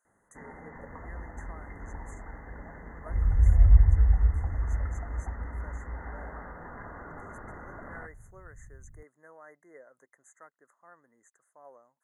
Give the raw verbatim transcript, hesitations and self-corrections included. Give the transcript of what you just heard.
Gave no idea of the constructive harmonies to follow.